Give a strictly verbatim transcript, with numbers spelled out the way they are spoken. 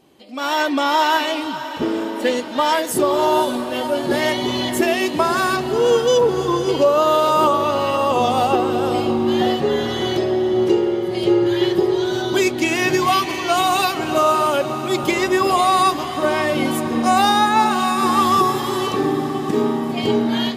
Take my mind, take my soul, never let me take my ooh, oh. We give you all the glory, Lord. We give you all the praise. Oh.